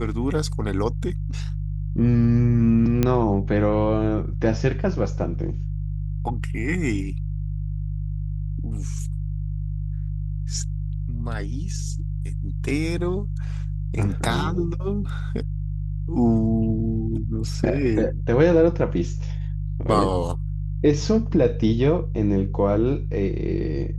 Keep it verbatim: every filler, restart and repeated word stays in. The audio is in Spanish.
verduras con elote. Mm, no, pero te acercas bastante. Ok. Uf, es maíz entero en Ajá. caldo. Uh, no Te, sé. te- te voy a dar otra pista, Va, va, ¿vale? va. Es un platillo en el cual eh,